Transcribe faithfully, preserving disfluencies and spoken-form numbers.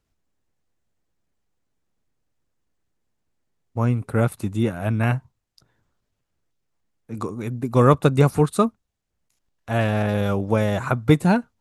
ماينكرافت دي انا ج- جربت اديها فرصة، آه وحبيتها.